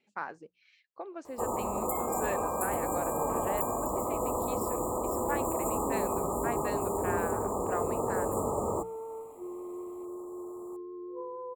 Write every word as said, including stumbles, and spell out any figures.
fase. Como vocês já têm muitos anos, vai, agora no projeto, vocês sentem que isso isso vai incrementando? Vai dando pra pra aumentar no